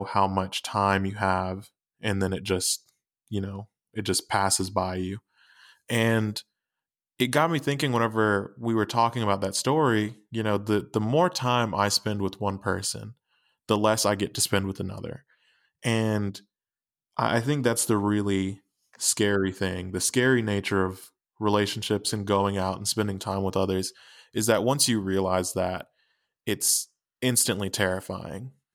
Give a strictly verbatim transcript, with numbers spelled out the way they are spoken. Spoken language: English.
how much time you have, and then it just, you know, it just passes by you. And it got me thinking whenever we were talking about that story, you know, the, the more time I spend with one person, the less I get to spend with another. And I think that's the really scary thing. The scary nature of relationships and going out and spending time with others is that once you realize that, it's instantly terrifying.